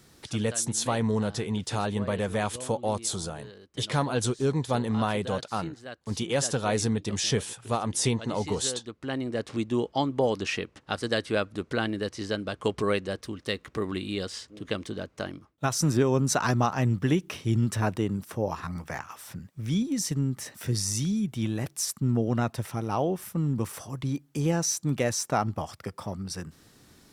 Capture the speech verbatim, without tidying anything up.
die letzten zwei Monate in Italien bei der Werft vor Ort zu sein. Ich kam also irgendwann im Mai dort an und die erste Reise mit dem Schiff war am zehnten August. Lassen Sie uns einmal einen Blick hinter den Vorhang werfen. Wie sind für Sie die letzten Monate verlaufen, bevor die ersten Gäste an Bord gekommen sind?